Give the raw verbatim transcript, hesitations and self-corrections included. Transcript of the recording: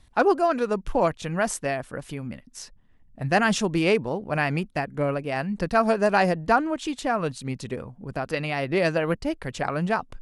I will go into the porch and rest there for a few minutes, and then I shall be able, when I meet that girl again, to tell her that I had done what she challenged me to do, without any idea that I would take her challenge up.